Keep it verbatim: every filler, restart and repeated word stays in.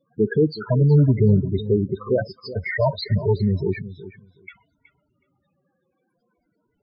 The kids commonly began to display the crests of shops and organizations.